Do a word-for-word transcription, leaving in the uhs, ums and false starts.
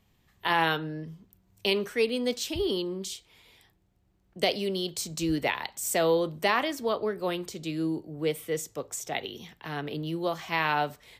um, and creating the change that you need to do that. So that is what we're going to do with this book study. Um, and you will have